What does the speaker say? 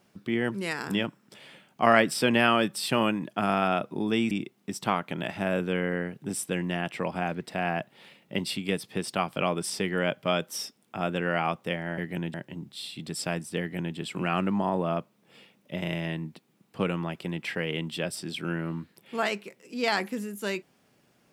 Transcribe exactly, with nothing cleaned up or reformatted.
beer. Yeah. Yep. All right, so now it's showing uh, Lacey is talking to Heather. This is their natural habitat, and she gets pissed off at all the cigarette butts uh, that are out there. They're gonna, and she decides they're going to just round them all up and put them like in a tray in Jess's room. Like, yeah, because it's like